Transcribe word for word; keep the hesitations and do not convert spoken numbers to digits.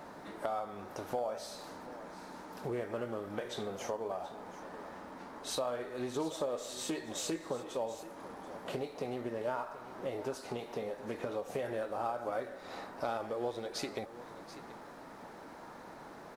um, device where minimum and maximum throttle are. So there's also a certain sequence of connecting everything up and disconnecting it, because I found out the hard way um, it wasn't accepting